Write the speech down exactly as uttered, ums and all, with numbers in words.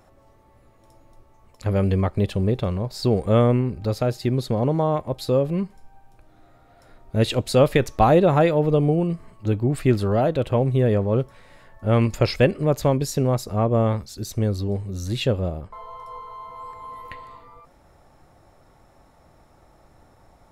Ja, wir haben den Magnetometer noch. So, ähm, das heißt, hier müssen wir auch nochmal observen. Ich observe jetzt beide. High over the moon. The goo feels right at home here. Jawohl. Ähm, verschwenden wir zwar ein bisschen was, aber es ist mir so sicherer.